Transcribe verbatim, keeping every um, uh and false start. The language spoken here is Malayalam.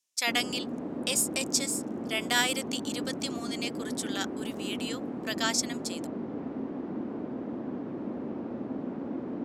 ചടങ്ങിൽ എസ് എച്ച് എസ് രണ്ടായിരത്തി ഇരുപത്തിമൂന്നിനെ കുറിച്ചുള്ള ഒരു വീഡിയോ പ്രകാശനം ചെയ്തു.